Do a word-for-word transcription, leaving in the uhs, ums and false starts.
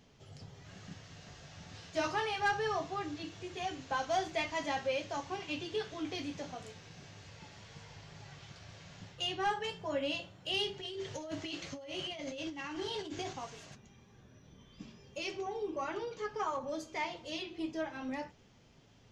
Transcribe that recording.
যখন এভাবে ওপর দিকটিতে বাবলস দেখা যাবে তখন এটিকে উল্টে দিতে হবে। এভাবে করে এই পিঠ ওই পিঠ হয়ে গেলে নামিয়ে নিতে হবে এবং গরম থাকা অবস্থায় এর ভিতর আমরা